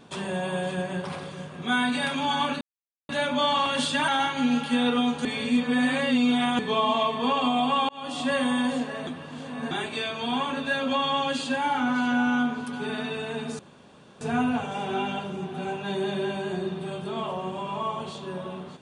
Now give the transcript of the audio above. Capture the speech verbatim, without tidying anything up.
مگه مرده باشم که رقیب باباشه، مگه مرده باشم که سرم کنه جداشه.